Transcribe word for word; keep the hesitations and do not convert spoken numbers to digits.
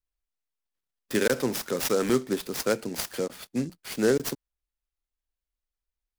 Die Rettungsgasse ermöglicht es Rettungskräften, schnell zum